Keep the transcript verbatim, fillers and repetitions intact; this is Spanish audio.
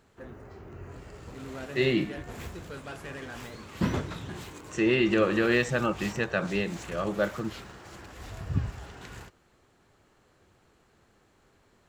el lugar en sí. el pues va a ser el América. Sí, yo, yo vi esa noticia también, que va a jugar con